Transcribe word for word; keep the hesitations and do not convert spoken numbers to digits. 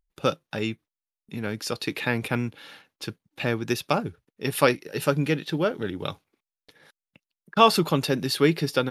put a you know exotic hand cannon to pair with this bow if I if I can get it to work really well. Castle content this week has done